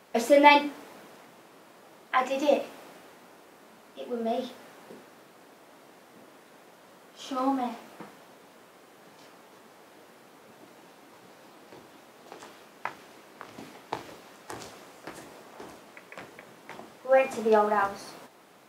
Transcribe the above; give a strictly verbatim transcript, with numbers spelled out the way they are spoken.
And then I did it. It was me. Show me. We went to the old house.